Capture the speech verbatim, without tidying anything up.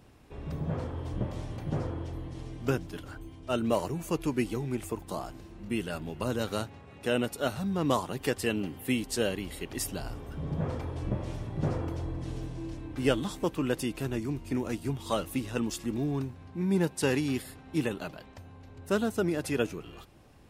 بدر المعروفة بيوم الفرقان بلا مبالغة كانت أهم معركة في تاريخ الإسلام. هي اللحظة التي كان يمكن أن يمحى فيها المسلمون من التاريخ إلى الأبد. ثلاثمائة رجل